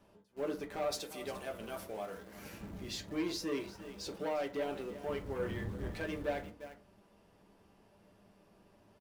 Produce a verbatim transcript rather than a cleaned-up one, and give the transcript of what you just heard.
What is the cost if you don't have enough water? You squeeze the supply down to the point where you're, you're cutting back